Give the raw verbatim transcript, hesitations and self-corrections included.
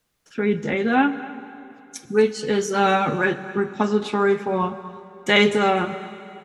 three data, which is a re repository for data